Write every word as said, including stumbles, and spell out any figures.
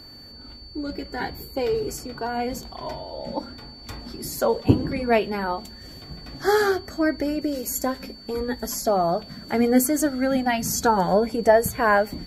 Look at that face, you guys. Oh, he's so angry right now. Ah, poor baby, stuck in a stall. I mean, this is a really nice stall. He does have